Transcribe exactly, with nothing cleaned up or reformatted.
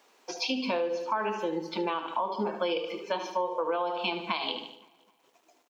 Tito's partisans to mount ultimately a successful guerrilla campaign.